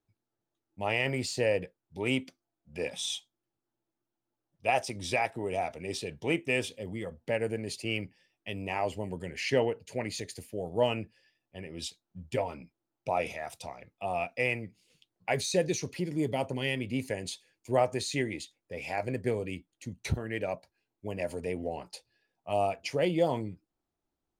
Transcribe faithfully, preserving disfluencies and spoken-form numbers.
Miami said, bleep this. That's exactly what happened. They said, bleep this, and we are better than this team. And now's when we're going to show it, the twenty-six to four run. And it was done by halftime. Uh, and I've said this repeatedly about the Miami defense throughout this series. They have an ability to turn it up whenever they want. Uh, Trae Young